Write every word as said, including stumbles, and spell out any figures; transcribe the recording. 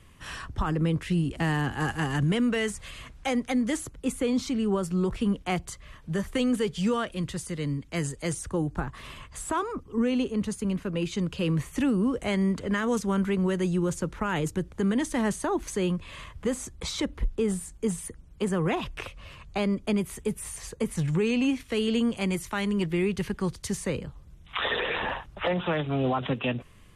parliamentary uh, uh, uh, members. And and this essentially was looking at the things that you are interested in as as SCOPA. Some really interesting information came through, and, and I was wondering whether you were surprised. But the minister herself saying this ship is is is a wreck, and, and it's it's it's really failing, and it's finding it very difficult to sail. Thanks for having me once again.